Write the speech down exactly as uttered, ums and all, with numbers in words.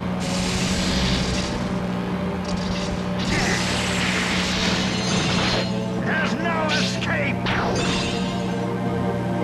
There's no escape!